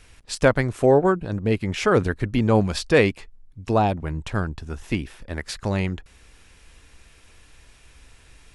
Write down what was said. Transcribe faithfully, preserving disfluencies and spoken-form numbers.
Stepping forward and making sure there could be no mistake, Gladwin turned to the thief and exclaimed,